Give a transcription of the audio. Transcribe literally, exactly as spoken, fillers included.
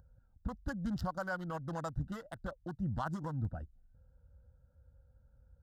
প্রত্যেক দিন সকালে আমি নর্দমাটা থেকে একটা অতি বাজে গন্ধ পাই।